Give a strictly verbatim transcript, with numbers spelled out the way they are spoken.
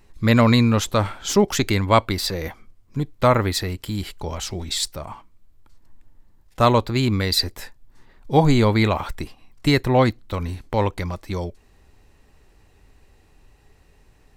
Menon innosta suksikin vapisee, nyt tarvisei kiihkoa suistaa. Talot viimeiset, ohi jo vilahti, tiet loittoni polkemat joukko.